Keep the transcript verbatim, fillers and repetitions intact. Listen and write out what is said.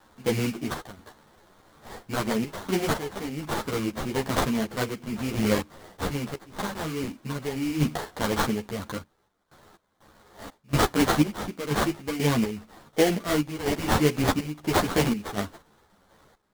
domnând uscând. N-a venit frumusețe nici strălucire ca să ne atragă privirile și în fetișarea ei n-avea nimic care să ne placă. Disprețuit și părăsit de oameni, om al durerii și obișnuit cu suferința,